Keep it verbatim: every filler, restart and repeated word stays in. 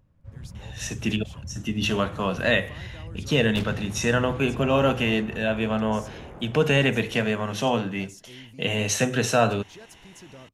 Se ti, ricordi- se ti dice qualcosa. Eh, e chi erano i patrizi? Erano que- coloro che eh, avevano il potere perché avevano soldi. È sempre stato